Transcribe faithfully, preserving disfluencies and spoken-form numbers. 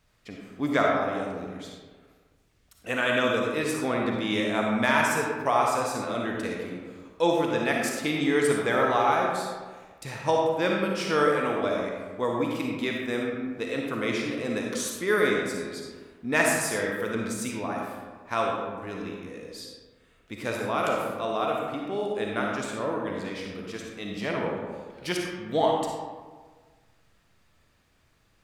We've got a lot of young leaders. And I know that it's going to be a massive process and undertaking over the next ten years of their lives to help them mature in a way where we can give them the information and the experiences necessary for them to see life how it really is. Because a lot of a lot of people, and not just in our organization, but just in general, just want